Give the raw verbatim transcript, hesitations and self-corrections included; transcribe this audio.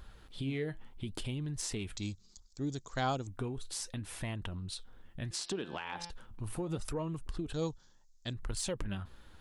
Here he came in safety through the crowd of ghosts and phantoms, and stood at last before the throne of Pluto and Proserpina.